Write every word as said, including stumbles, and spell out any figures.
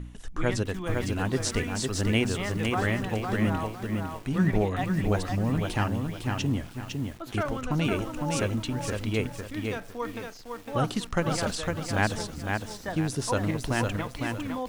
President, President, United States was a native of the Grand Old Dominion, being born in Westmoreland County, Virginia, April twenty-eighth, seventeen fifty-eight. Like his predecessor, Madison, Madison, he was the son of a planter.